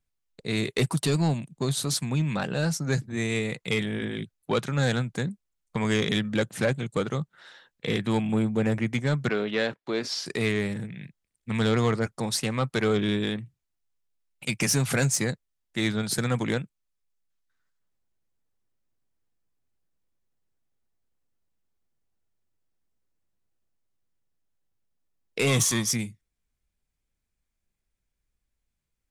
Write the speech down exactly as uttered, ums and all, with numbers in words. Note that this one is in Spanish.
Eh, he escuchado como cosas muy malas desde el cuatro en adelante, como que el Black Flag, el cuatro eh, tuvo muy buena crítica, pero ya después, eh, no me logro recordar cómo se llama, pero el, el que es en Francia, que es donde sale Napoleón. Ese sí.